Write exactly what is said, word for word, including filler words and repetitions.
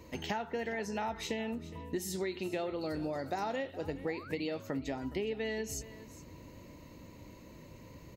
A calculator as an option. This is where you can go to learn more about it with a great video from John Davis.